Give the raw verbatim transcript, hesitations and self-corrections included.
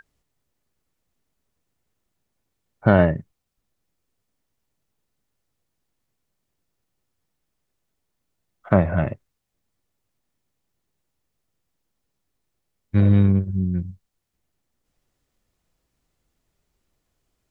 はい。はいはい。うーん。